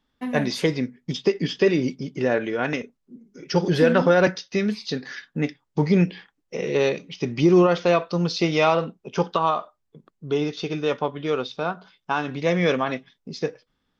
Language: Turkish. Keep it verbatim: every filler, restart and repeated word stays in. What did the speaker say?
Yani Evet. şey diyeyim, üste üstel il- il- ilerliyor. Hani çok Hı üzerine hı. koyarak gittiğimiz için hani bugün e, işte bir uğraşla yaptığımız şey yarın çok daha belirli şekilde yapabiliyoruz falan. Yani bilemiyorum, hani işte